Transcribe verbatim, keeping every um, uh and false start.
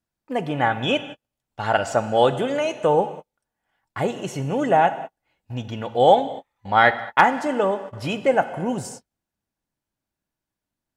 na ginamit para sa module na ito ay isinulat ni Ginoong Mark Angelo G. de la Cruz.